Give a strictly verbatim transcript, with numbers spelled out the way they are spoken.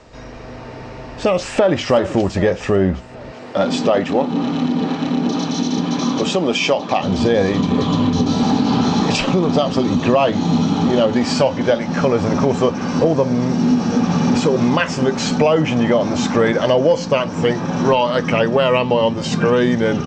So it's fairly straightforward to get through at stage one. But some of the shot patterns here, it, it looks absolutely great. You know, these psychedelic colours, and of course the, all the sort of massive explosion you got on the screen. And I was starting to think, right, okay, where am I on the screen? And